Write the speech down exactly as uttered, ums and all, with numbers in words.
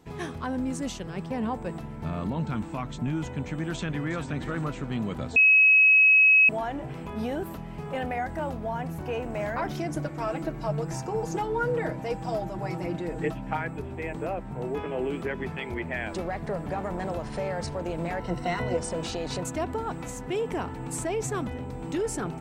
I'm a musician. I can't help it. Uh, longtime Fox News contributor Sandy Rios, thanks very much for being with us. One youth in America wants gay marriage. Our kids are the product of public schools. No wonder they poll the way they do. It's time to stand up or we're going to lose everything we have. Director of Governmental Affairs for the American Family Association. Step up, speak up, say something, do something.